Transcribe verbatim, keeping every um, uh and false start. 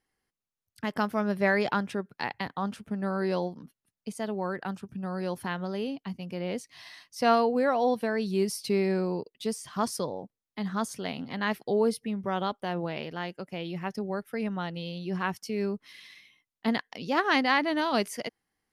I come from a very entre- entrepreneurial, is that a word? Entrepreneurial family. I think it is. So we're all very used to just hustle and hustling. And I've always been brought up that way. Like, okay, you have to work for your money. You have to, and uh, yeah, and I don't know. It's